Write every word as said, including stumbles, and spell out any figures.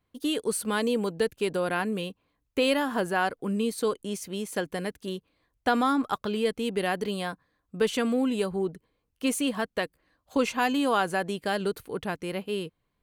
کی عثمانی مدت کے دوران میں تیرہ ہزار انیس سو عیسوی سلطنت کی تمام اقلیتی برادریاں بشمول یہود کسی حد تک خوشحالی و آزادی کا لطف اٹھاتے رہے۔